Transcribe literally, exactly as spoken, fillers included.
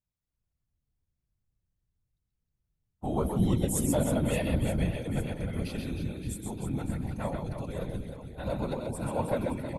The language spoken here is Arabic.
هو في بس مثلا بيعمل بيعمل بيعمل الاسلوب والمنهج بتاعه بالطريقه دي. انا بقول لك مثلا هو كان